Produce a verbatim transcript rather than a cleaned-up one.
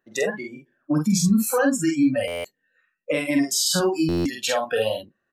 identity with these new friends that you made. And it's so easy to jump in